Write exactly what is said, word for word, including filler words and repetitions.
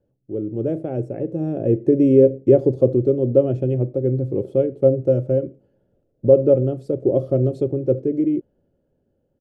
والمدافع ساعتها هيبتدي ي- ياخد خطوتين قدام عشان يحطك انت في الاوفسايد، فانت فاهم، بدر نفسك واخر نفسك وانت بتجري.